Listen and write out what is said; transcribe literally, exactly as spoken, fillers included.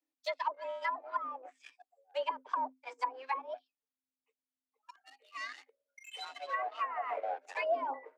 Just open those legs. We got pulses. Are you ready? Yeah. It's for you.